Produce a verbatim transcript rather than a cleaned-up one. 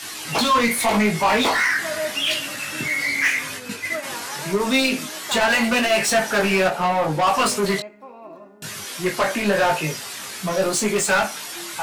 Do it for me, भाई. UV challenge मैंने accept कर लिया था और वापस तुझे ये पट्टी लगा के, मगर उसी के साथ